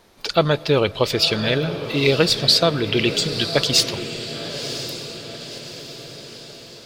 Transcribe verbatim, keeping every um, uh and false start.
Amateur et professionnel et est responsable de l'équipe de Pakistan.